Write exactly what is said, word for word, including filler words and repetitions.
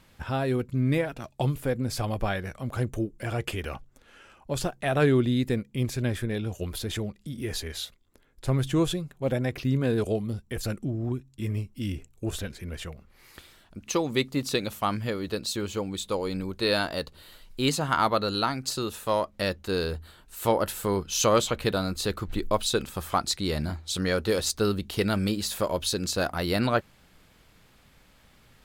har jo et nært og omfattende samarbejde omkring brug af raketter. Og så er der jo lige den internationale rumstation I S S. Thomas Djursing, hvordan er klimaet i rummet efter en uge inde i Ruslands invasion? To vigtige ting at fremhæve i den situation, vi står i nu, det er, at E S A har arbejdet lang tid for at, øh, for at få Soyuz-raketterne til at kunne blive opsendt fra fransk Guyana, som er jo det sted, vi kender mest for opsendelse af Ariane-raketter.